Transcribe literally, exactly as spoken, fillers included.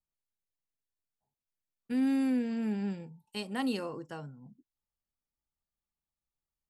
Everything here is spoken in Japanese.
うんうんうん。え、何を歌うの？